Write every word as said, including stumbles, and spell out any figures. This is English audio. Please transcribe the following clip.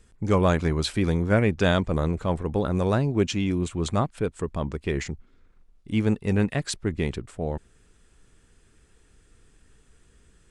Golightly was feeling very damp and uncomfortable, and the language he used was not fit for publication, even in an expurgated form.